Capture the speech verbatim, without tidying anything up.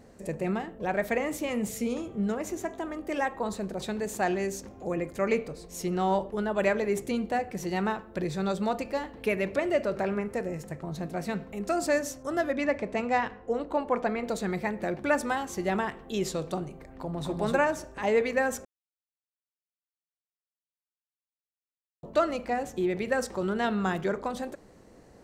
este tema, la referencia en sí no es exactamente la concentración de sales o electrolitos, sino una variable distinta que se llama presión osmótica, que depende totalmente de esta concentración. Entonces, una bebida que tenga un comportamiento semejante al plasma se llama isotónica. Como supondrás, hay bebidas tónicas y bebidas con una mayor concentración